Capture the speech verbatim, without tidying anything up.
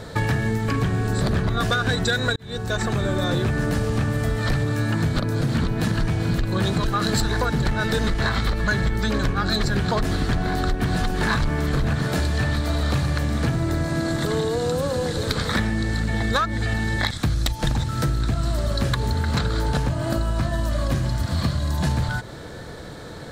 So, mga bahay dyan, maliliit kaso malalayo. Kunin ko ang aking cellphone. Kaya nandun, may building yung aking cellphone. Lang!